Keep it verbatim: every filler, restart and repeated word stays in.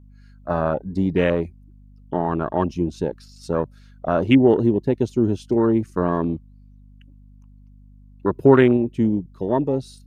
uh, D-Day on uh, on June sixth. So uh, he will he will take us through his story from reporting to Columbus